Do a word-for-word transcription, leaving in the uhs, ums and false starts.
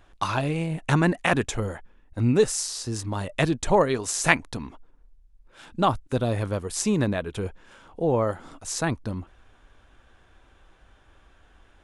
I am an editor, and this is my editorial sanctum. Not that I have ever seen an editor, or a sanctum.